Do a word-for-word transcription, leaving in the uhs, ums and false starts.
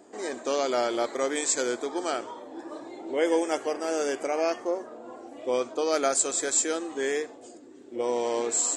Y en toda la, la provincia de Tucumán. Luego una jornada de trabajo con toda la asociación de los